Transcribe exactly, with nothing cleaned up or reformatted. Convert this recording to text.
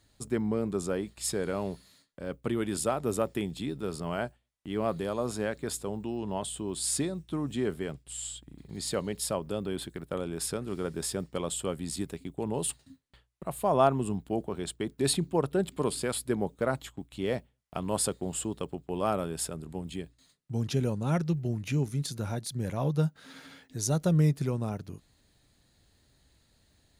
as demandas aí que serão é, priorizadas, atendidas, não é? E uma delas é a questão do nosso centro de eventos. Inicialmente saudando aí o secretário Alessandro, agradecendo pela sua visita aqui conosco, para falarmos um pouco a respeito desse importante processo democrático que é a nossa consulta popular. Alessandro, bom dia. Bom dia, Leonardo. Bom dia, ouvintes da Rádio Esmeralda. Exatamente, Leonardo.